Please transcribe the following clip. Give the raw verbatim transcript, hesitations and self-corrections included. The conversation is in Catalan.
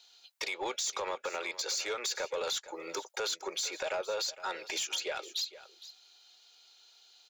Tributs com a penalitzacions cap a les conductes considerades antisocials.